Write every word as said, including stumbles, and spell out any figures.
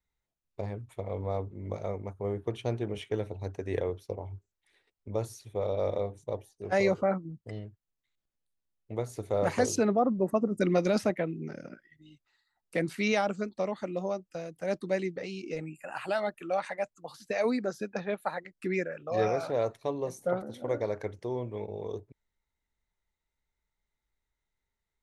فاهم؟ فما ما, ما, ما بيكونش عندي مشكلة في الحتة دي قوي بصراحة. بس ف, ف... ف... ايوه فاهم. مم. بس ف... ف... بحس ان برضه فتره المدرسه كان يعني كان في، عارف انت، روح اللي هو انت انت لا تبالي باي، يعني كان احلامك اللي هو حاجات بسيطه قوي بس انت شايفها حاجات كبيره، اللي يا هو باشا هتخلص انت. تروح تتفرج على كرتون و...